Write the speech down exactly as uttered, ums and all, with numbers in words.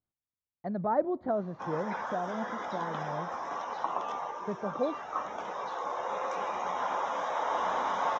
And the Bible tells us here, so I don't have to slide more, that the whole